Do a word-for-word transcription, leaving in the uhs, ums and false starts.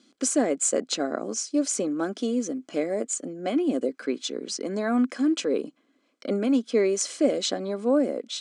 "Besides," said Charles, "you have seen monkeys and parrots and many other creatures in their own country, and many curious fish on your voyage.